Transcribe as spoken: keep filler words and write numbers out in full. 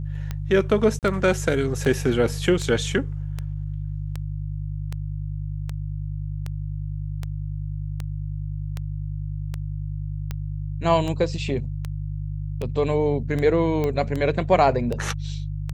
E eu tô gostando da série, não sei se você já assistiu, você já assistiu? Não, nunca assisti. Eu tô no primeiro, na primeira temporada ainda.